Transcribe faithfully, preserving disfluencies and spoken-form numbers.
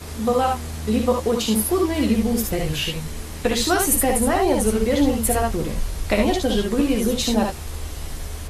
была либо очень скудной, либо устаревшей. Пришлось искать знания в зарубежной литературе. Конечно же, были изучены